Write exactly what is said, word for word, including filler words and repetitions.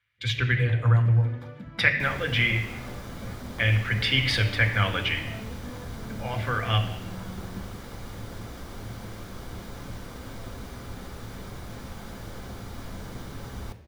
distributed around the world. Technology and critiques of technology offer up